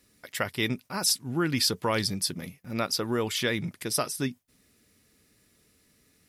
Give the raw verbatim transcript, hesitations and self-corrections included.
tracking, that's really surprising to me. And that's a real shame because that's the